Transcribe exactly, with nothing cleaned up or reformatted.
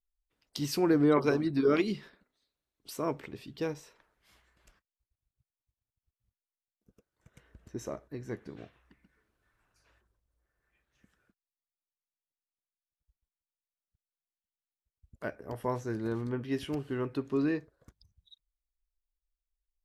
Qui sont les meilleurs amis de Harry? Simple, efficace. C'est ça, exactement. Ouais, enfin, c'est la même question que je viens de te poser.